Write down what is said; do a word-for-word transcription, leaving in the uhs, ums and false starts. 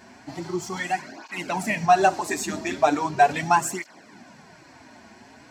El ruso era, necesitamos tener más la posesión del balón, darle más